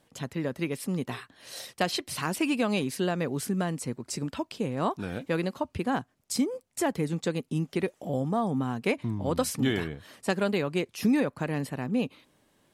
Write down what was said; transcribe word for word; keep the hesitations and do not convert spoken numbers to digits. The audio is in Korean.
자, 들려드리겠습니다. 자, 십사 세기경에 이슬람의 오스만 제국, 지금 터키예요. 네. 여기는 커피가 진짜 대중적인 인기를 어마어마하게 음. 얻었습니다. 예. 자, 그런데 여기에 중요 역할을 한 사람이